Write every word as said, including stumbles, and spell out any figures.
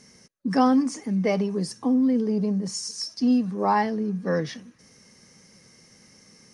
guns and that he was only leaving the Steve Riley version.